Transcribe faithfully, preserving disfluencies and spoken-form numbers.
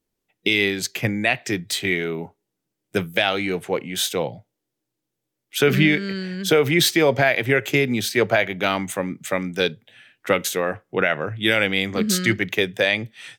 is connected to the value of what you stole. So if you mm. so if you steal a pack, if you're a kid and you steal a pack of gum from from the drugstore, whatever, you know what I mean? Like mm-hmm. stupid kid thing.